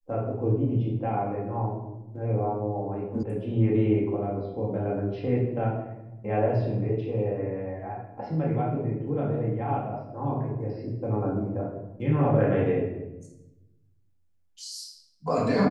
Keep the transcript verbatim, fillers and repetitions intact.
stato così digitale, no? Noi avevamo i contagiri con la sua bella lancetta e adesso invece eh, siamo arrivati addirittura ad avere gli A D A S, no? Che ti assistono alla guida. Io non l'avrei mai detto. Guarda, io